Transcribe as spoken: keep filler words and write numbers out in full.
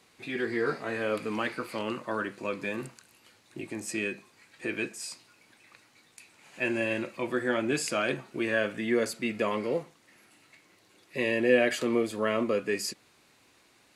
Computer here, I have the microphone already plugged in. You can see it pivots. And then over here on this side we have the U S B dongle, and it actually moves around, but they